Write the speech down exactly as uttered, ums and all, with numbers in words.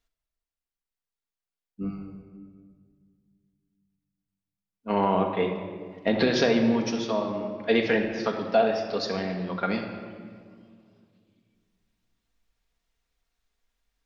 Mm, oh, ok. Entonces hay muchos, son, hay diferentes facultades y todos se van en el mismo camión.